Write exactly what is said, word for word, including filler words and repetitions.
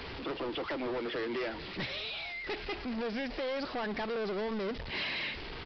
Otro productor que es muy bueno hoy en día. Pues este es Juan Carlos Gómez,